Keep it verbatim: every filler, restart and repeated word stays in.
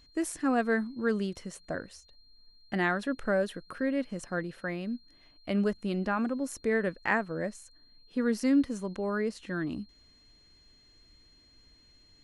This, however, relieved his thirst. An hour's repose recruited his hardy frame, and with the indomitable spirit of avarice, he resumed his laborious journey.